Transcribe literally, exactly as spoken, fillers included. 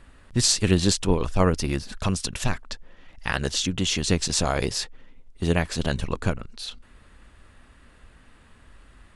This irresistible authority is a constant fact, and its judicious exercise is an accidental occurrence.